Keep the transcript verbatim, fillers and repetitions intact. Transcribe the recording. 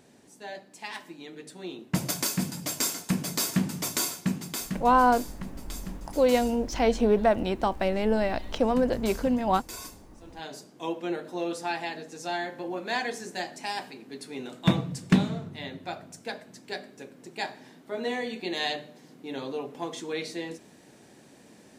It's that taffy in between.ว่ากูยังใช้ชีวิตแบบนี้ต่อไปเรื่อยๆอ่ะคิดว่ามันจะดีขึ้นไหมวะ Sometimes open or close hi-hat is desired, but what matters is that taffy between the um and from there you can add, you know, little punctuations.